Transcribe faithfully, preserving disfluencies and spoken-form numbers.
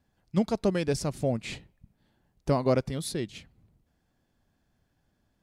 Nunca tomei dessa fonte. Então agora tenho sede.